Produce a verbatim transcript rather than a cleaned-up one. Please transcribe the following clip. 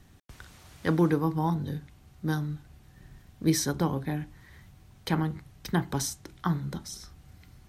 Jag borde vara van nu, men vissa dagar kan man knappast andas.